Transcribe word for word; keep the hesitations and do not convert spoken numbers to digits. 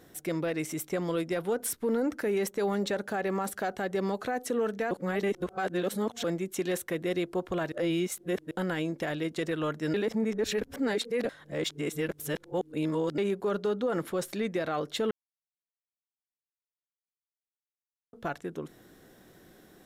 schimbării sistemului de vot, spunând că este o încercare mascată a democraților de a mai de condițiile scăderii popularității înainte alegerilor din Igor Dodon, fost lider al celor partidul